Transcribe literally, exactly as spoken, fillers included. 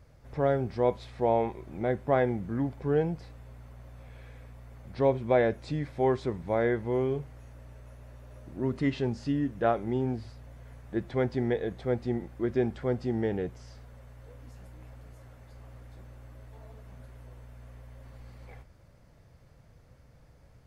Prime drops from MacPrime Blueprint. Drops by a T four survival. Rotation C, that means the twenty minute twenty within twenty minutes.